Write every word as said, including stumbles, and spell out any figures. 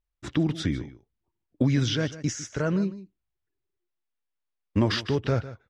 В Турцию? Уезжать из страны? Но что-то